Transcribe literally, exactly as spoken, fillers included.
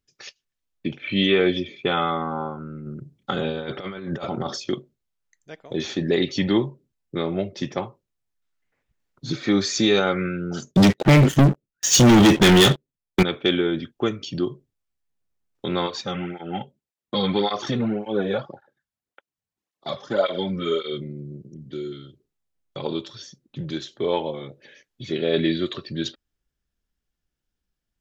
Et puis, euh, j'ai fait un, un- pas mal d'arts martiaux. D'accord. J'ai fait de l'aïkido dans mon petit temps. J'ai fait aussi euh, du kung fu sino-vietnamien, qu'on appelle euh, du Kwan Kido. On a aussi un long moment. Euh, Pendant un très long moment d'ailleurs. Après, avant de, euh, de faire d'autres types de sports, euh, je dirais les autres types de sports